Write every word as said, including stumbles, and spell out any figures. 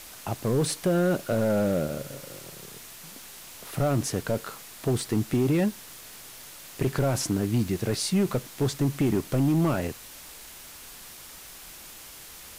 а просто э, Франция как постимперия прекрасно видит Россию как постимперию, понимает,